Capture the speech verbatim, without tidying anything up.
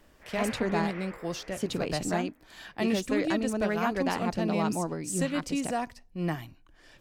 enter that situation, right? Because I mean, when they were younger, that happened a lot more where you have to step. Sagt nein.